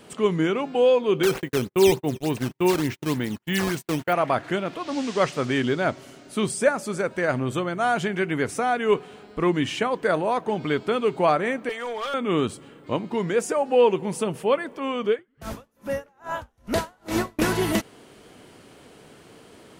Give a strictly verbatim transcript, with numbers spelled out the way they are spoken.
comer o bolo desse cantor, compositor, instrumentista, um cara bacana, todo mundo gosta dele, né? Sucessos eternos, homenagem de aniversário pro Michel Teló, completando quarenta e um anos. Vamos comer seu bolo com sanfona e tudo, hein?